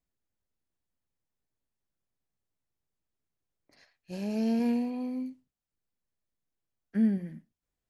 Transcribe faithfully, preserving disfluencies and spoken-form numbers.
へえ。うん。